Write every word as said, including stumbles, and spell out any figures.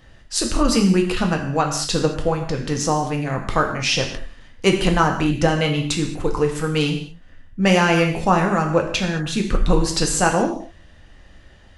Supposing we come at once to the point of dissolving our partnership. It cannot be done any too quickly for me. May I inquire on what terms you propose to settle?